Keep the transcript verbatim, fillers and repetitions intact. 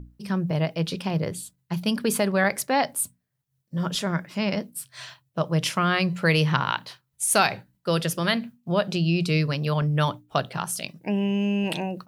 become better educators. I think we said we're experts. Not sure it hurts, but we're trying pretty hard. So, gorgeous woman, what do you do when you're not podcasting? Mm,